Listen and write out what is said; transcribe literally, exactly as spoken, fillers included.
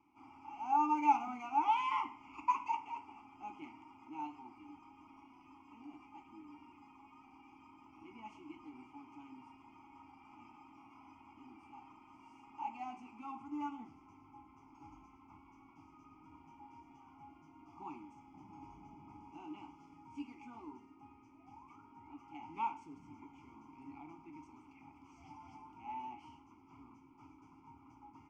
Oh my god, oh my god. Ah! Okay, now it's working. Yeah, I can do it. Maybe I should get there before time is... doesn't stop. I got to go for the other. Coins. Oh no. Secret trove. Of cash. Not so secret trove, and I don't think it's of cash. Cash.